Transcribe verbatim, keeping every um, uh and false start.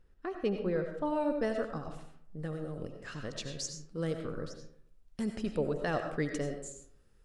I think we are far better off knowing only cottagers, laborers, and people without pretense.